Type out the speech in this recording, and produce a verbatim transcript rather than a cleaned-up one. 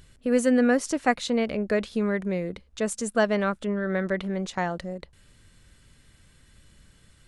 He was in the most affectionate and good-humored mood, just as Levin often remembered him in childhood.